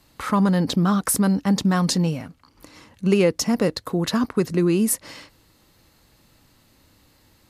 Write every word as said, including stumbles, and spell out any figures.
prominent marksman and mountaineer. Leah Tebbett caught up with Louise